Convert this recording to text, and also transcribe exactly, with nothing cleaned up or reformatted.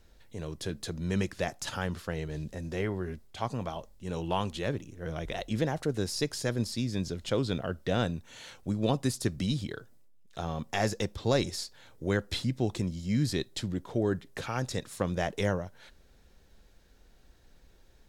you know, to, to mimic that time frame. And, and they were talking about, you know, longevity. They're like, even after the six, seven seasons of Chosen are done, we want this to be here um, as a place where people can use it to record content from that era.